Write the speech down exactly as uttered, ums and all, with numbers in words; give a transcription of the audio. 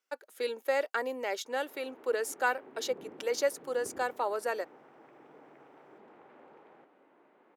तिका फिल्मफेअर आनी national film पुरस्कार अशे कितलेशेच पुरस्कार फावो जाल्यात.